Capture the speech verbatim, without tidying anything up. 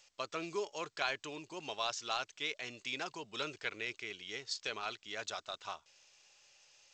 پتنگوں اور کائٹون کو مواصلات کے اینٹینا کو بلند کرنے کے لیے استعمال کیا جاتا تھا۔